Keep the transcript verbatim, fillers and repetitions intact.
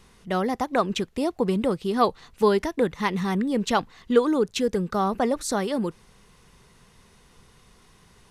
Đó là tác động trực tiếp của biến đổi khí hậu với các đợt hạn hán nghiêm trọng, lũ lụt chưa từng có và lốc xoáy ở một